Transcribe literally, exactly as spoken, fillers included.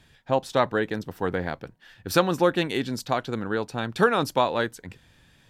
Help stop break-ins before they happen. If someone's lurking, agents talk to them in real time, turn on spotlights, and